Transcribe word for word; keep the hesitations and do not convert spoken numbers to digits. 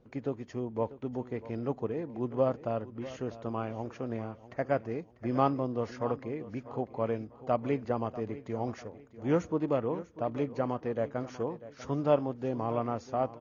তর্কিত কিছু বক্তব্যকে কেন্দ্র করে বুধবার তার বিশ্ব ইজতেমায় অংশ নেয়া ঠেকাতে বিমানবন্দর সড়কে বিক্ষোভ করেন তাবলিগ জামাতের একটি অংশ। বৃহস্পতিবারও তাবলিগ জামাতের একাংশ সন্ধ্যার মধ্যে মাওলানা সাদ